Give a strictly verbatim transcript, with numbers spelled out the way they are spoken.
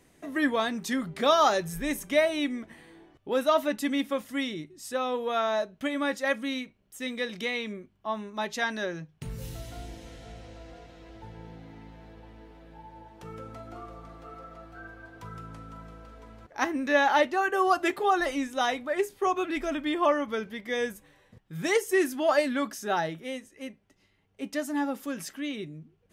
Everyone to gods. This game was offered to me for free. So uh, pretty much every single game on my channel and uh, I don't know what the quality is like, but it's probably going to be horrible because this is what it looks like. It's, it, it doesn't have a full screen.